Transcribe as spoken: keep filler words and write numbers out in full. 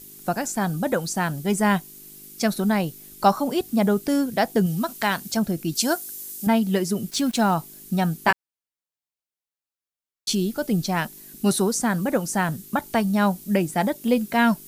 và các sàn bất động sản gây ra. Trong số này, có không ít nhà đầu tư đã từng mắc cạn trong thời kỳ trước, nay lợi dụng chiêu trò nhằm tạo chí có tình trạng một số sàn bất động sản bắt tay nhau đẩy giá đất lên cao